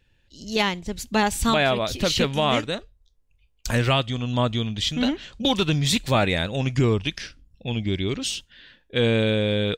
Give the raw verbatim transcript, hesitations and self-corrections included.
Yani tabii bayağı soundtrack bayağı var. Tabii şeklinde. Tabii vardı. Yani radyonun madyonun dışında. Hı-hı. Burada da müzik var yani. Onu gördük. Onu görüyoruz. Ee,